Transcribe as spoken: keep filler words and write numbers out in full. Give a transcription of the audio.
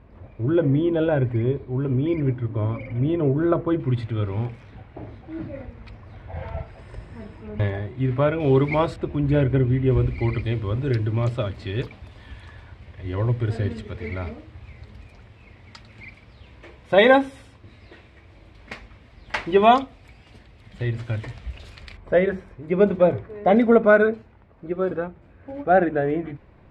உள்ளே மீனெல்லாம் இருக்குது. உள்ளே மீன் விட்டுருக்கோம். மீனை உள்ளே போய் பிடிச்சிட்டு வரும். இது பாருங்கள், ஒரு மாதத்துக்கு குஞ்சாக இருக்கிற வீடியோ வந்து போட்டிருக்கேன். இப்போ வந்து ரெண்டு மாதம் ஆச்சு. எவ்வளோ பெருசாகிடுச்சு பார்த்தீங்களா? சைரஸ் இங்கே வா. சைரஸ் காட்டு. சைரஸ் இங்கே வந்து பாரு, தண்ணிக்குள்ளே பாரு. இங்கே பாருதா, பாரு இந்த நீந்தி